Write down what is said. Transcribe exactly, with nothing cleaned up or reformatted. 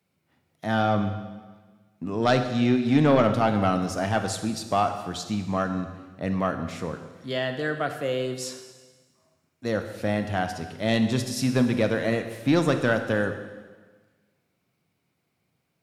Um, like you, you know what I'm talking about on this. I have a sweet spot for Steve Martin and Martin Short. Yeah, they're my faves. They're fantastic. And just to see them together, and it feels like they're at their